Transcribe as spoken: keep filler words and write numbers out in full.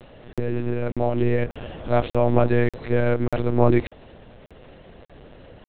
مالی رفت آمده مردم مالی